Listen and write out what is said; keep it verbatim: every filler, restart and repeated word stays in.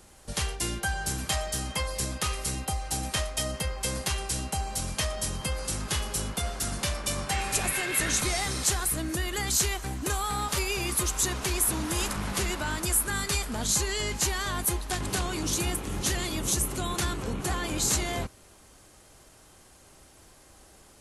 Czasem coś wiem, czasem mylę się, no i cóż, przepisu nikt chyba nie znanie na życia. Cud tak to już jest, że nie wszystko nam udaje się.